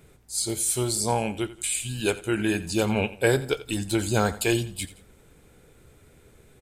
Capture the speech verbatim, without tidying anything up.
Se faisant depuis appeler Diamond Head, il devient un caïd du